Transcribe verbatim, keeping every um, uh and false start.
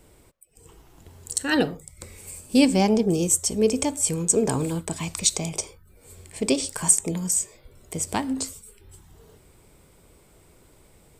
Hallo, hier werden demnächst Meditationen zum Download bereitgestellt. Für dich kostenlos. Bis bald!